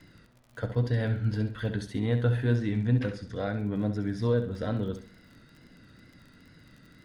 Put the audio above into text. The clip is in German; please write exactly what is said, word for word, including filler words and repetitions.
Kaputte Hemden sind prädestiniert dafür, sie im Winter zu tragen, wenn man sowieso etwas anderes